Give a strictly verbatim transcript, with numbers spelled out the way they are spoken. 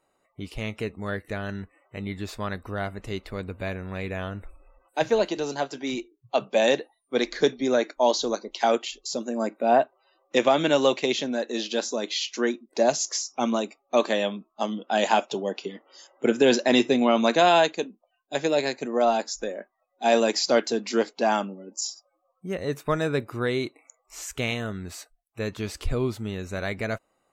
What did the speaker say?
you can't get work done, and you just want to gravitate toward the bed and lay down? I feel like it doesn't have to be a bed, but it could be like also like a couch, something like that. If I'm in a location that is just like straight desks, I'm like, okay, I'm I'm I have to work here. But if there's anything where I'm like, ah, I could, I feel like I could relax there, I like start to drift downwards. Yeah, it's one of the great scams that just kills me is that I gotta